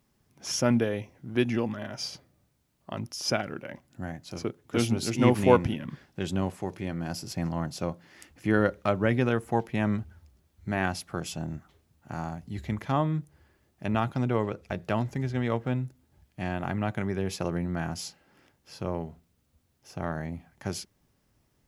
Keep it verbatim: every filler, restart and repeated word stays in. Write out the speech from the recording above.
Sunday Vigil Mass on Saturday. Right. So, so Christmas there's, there's evening, no four p.m. There's no four p.m. Mass at Saint Lawrence. So if you're a regular four p.m. Mass person, uh, you can come and knock on the door, but I don't think it's going to be open, and I'm not going to be there celebrating Mass. So, sorry, because